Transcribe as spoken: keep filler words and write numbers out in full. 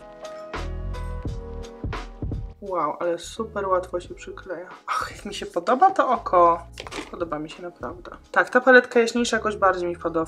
Wow, ale super łatwo się przykleja. Ach, jak mi się podoba to oko. Podoba mi się naprawdę. Tak, ta paletka jaśniejsza jakoś bardziej mi wpadła